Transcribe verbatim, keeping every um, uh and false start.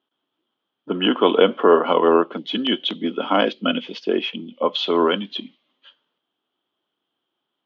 The Mughal emperor, however, continued to be the highest manifestation of sovereignty.